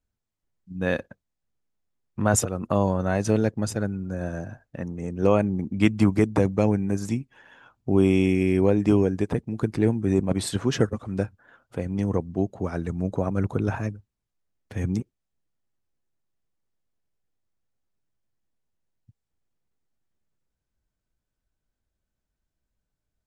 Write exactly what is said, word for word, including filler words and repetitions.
ده مثلا اه انا عايز اقول لك مثلا آه، ان اللي هو إن جدي وجدك بقى والناس دي ووالدي ووالدتك ممكن تلاقيهم بي- ما بيصرفوش الرقم ده، فاهمني، وربوك وعلموك وعملوا كل حاجة، فاهمني.